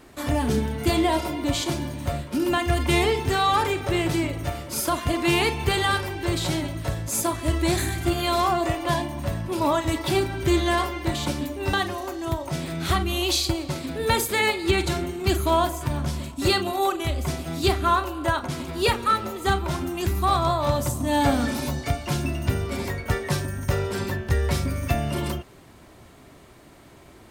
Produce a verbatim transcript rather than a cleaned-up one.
دلم بشه منو دلداری بده صاحب دلم بشه صاحب اختیار من مالک دلم بشه من اونو همیشه مثل یه جون میخواستم یه مونس یه همدم یه همزبون میخواستم